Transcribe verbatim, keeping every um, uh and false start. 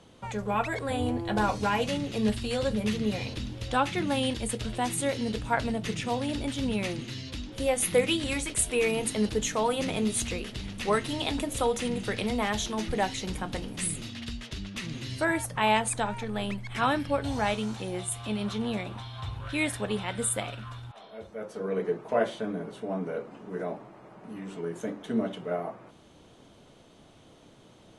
Doctor Robert Lane about writing in the field of engineering. Doctor Lane is a professor in the Department of Petroleum Engineering. He has thirty years experience in the petroleum industry, working and consulting for international production companies. First, I asked Doctor Lane how important writing is in engineering. Here's what he had to say. That's a really good question, and it's one that we don't usually think too much about.